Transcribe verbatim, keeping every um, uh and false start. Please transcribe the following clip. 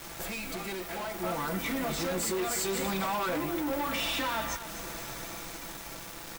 heat to get it quite warm. You can see it's sizzling already. More shots.